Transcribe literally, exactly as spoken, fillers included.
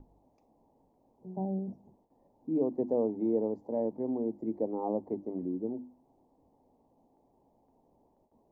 Да. И от этого веера выстраиваю прямые три канала к этим людям.